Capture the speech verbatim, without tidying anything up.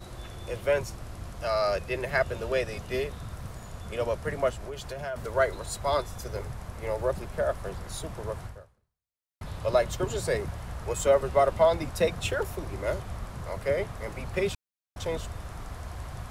events uh, didn't happen the way they did, you know, but pretty much wish to have the right response to them, you know, roughly paraphrasing, super roughly paraphrasing. But like Scripture say, whatsoever is brought upon thee, take cheerfully, man, okay, and be patient, change